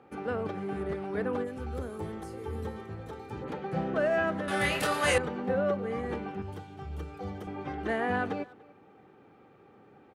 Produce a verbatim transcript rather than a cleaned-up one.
blowing and where the wind's blowing to. Well, there ain't no way of knowing that.